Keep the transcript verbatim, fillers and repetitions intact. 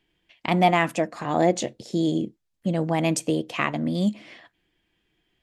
And then after college, he, you know, went into the academy.